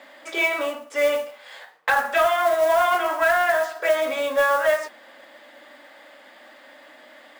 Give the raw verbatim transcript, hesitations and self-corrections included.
Give me dick. I don't wanna rush, baby. Now let's